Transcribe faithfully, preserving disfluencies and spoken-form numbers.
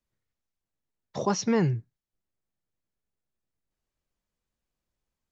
Trois semaines.